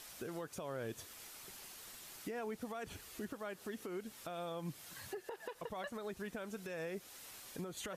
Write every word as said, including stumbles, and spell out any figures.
it works all right. Yeah, we provide we provide free food, um, approximately three times a day in those stressful